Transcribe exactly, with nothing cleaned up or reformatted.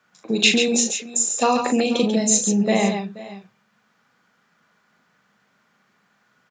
which means stark nakedness in there.